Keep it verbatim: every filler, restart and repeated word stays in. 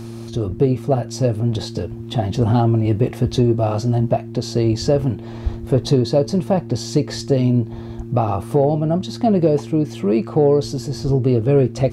Let's do a B flat seven just to change the harmony a bit for two bars, and then back to C seven for two. So it's in fact a sixteen bar form, and I'm just going to go through three choruses. This will be a very technical